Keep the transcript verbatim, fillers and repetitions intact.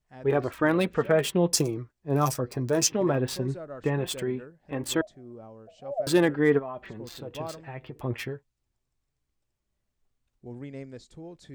We have a friendly professional team and offer conventional medicine, dentistry, and certain integrative options such as acupuncture. We'll rename this tool to